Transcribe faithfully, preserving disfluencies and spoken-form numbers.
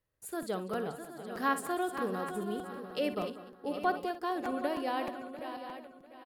ଜଙ୍ଗଲ, ଘାସର ତୃଣଭୂମି ଏବଂ ଉପତ୍ୟକା ରୁଡୟାର୍ଡ